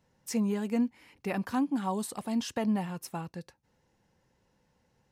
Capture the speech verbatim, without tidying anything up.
Zehnjährigen, der im Krankenhaus auf ein Spenderherz wartet.